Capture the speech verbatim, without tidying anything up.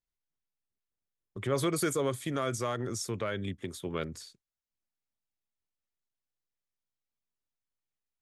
Okay, was würdest du jetzt aber final sagen, ist so dein Lieblingsmoment?